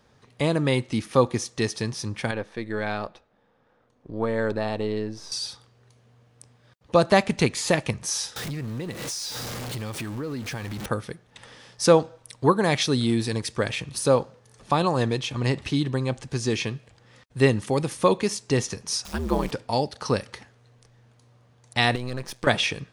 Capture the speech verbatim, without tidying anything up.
animate the focus distance and try to figure out where that is. But that could take seconds, even minutes, you know, if you're really trying to be perfect. So we're going to actually use an expression. So final image, I'm going to hit P to bring up the position. Then for the focus distance, I'm going to Alt-click, adding an expression.